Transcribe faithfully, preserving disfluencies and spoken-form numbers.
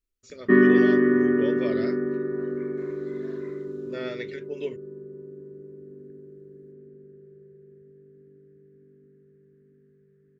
assinatura lá do, do alvará na, naquele condomínio.